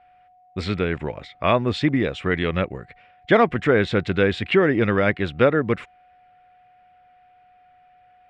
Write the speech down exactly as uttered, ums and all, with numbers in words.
This is Dave Ross on the C B S Radio Network. General Petraeus said today security in Iraq is better, but